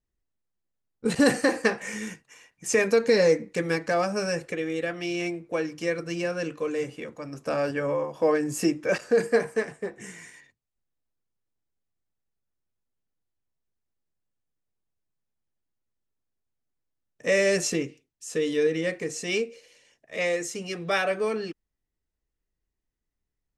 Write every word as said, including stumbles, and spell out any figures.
Siento que, que me acabas de describir a mí en cualquier día del colegio, cuando estaba yo jovencita. Eh, sí, sí, yo diría que sí. Eh, sin embargo,